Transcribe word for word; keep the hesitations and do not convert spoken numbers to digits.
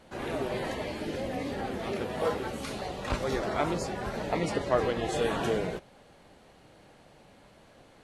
Oh yeah, I missed I missed the part when you said the